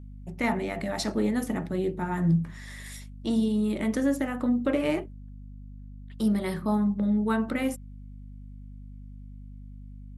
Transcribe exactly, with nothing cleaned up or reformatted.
¿viste? A medida que vaya pudiendo, se la puedo ir pagando. Y entonces se la compré y me la dejó a un, un buen precio.